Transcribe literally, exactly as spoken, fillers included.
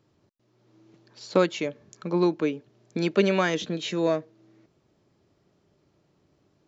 сочи глупый не понимаешь ничего